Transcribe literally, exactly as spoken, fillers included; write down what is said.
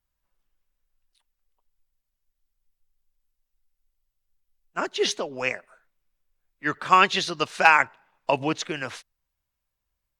Not just aware. You're conscious of the fact of what's going to